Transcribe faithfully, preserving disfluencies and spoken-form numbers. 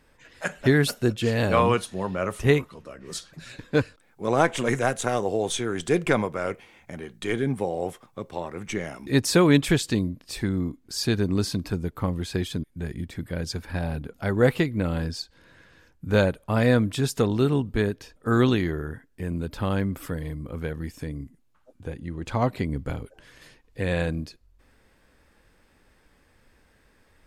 Here's the jam. No, it's more metaphorical, Take... Douglas. Well, actually, that's how the whole series did come about, and it did involve a pot of jam. It's so interesting to sit and listen to the conversation that you two guys have had. I recognize that I am just a little bit earlier in the time frame of everything that you were talking about. And